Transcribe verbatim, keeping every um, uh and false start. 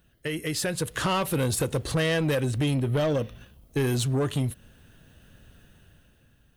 a, a sense of confidence that the plan that is being developed is working